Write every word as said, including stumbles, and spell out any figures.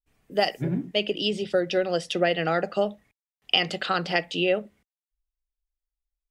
that mm-hmm. make it easy for a journalist to write an article and to contact you?